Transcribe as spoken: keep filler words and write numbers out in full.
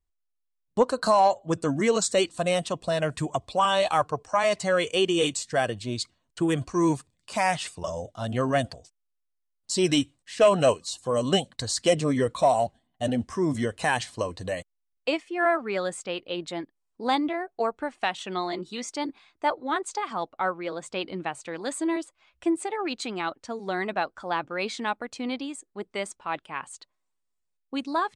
Book a call with the Real Estate Financial Planner to apply our proprietary eighty-eight strategies to improve cash flow on your rentals. See the show notes for a link to schedule your call and improve your cash flow today. If you're a real estate agent, lender, or professional in Houston that wants to help our real estate investor listeners, consider reaching out to learn about collaboration opportunities with this podcast. We'd love